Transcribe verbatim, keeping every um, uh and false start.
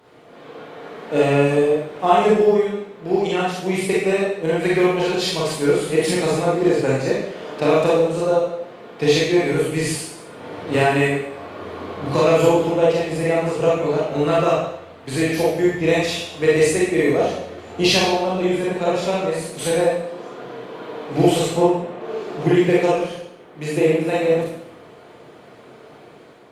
Ee, aynı bu oyun, bu inanç, bu istekle önümüzdeki Europaşa'da çıkmak istiyoruz. Hepsini kazanabiliriz bence. Taraftarlarımıza da teşekkür ediyoruz. Biz yani bu kadar zor durumdayken bizi yalnız bırakmıyorlar. Onlar da bize çok büyük direnç ve destek veriyorlar. İnşallah onların da yüzlerini karıştırmayız. Bu sene Bursaspor bu ligde kalır. Biz de elimizden gelen